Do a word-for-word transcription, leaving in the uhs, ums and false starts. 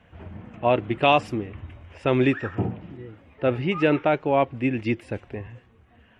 और विकास में सम्मिलित हो, तभी जनता को आप दिल जीत सकते हैं।